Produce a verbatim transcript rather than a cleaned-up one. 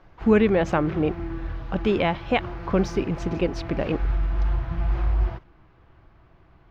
hurtigt med at samle den ind. Og det er her kunstig intelligens spiller ind.